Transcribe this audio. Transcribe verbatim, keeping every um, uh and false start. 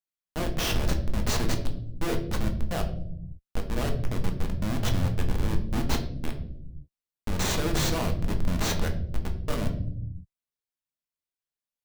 So soft with respect.